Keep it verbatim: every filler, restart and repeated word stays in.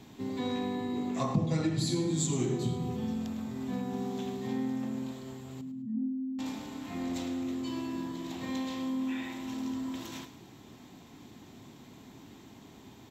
Apocalipse um, dezoito.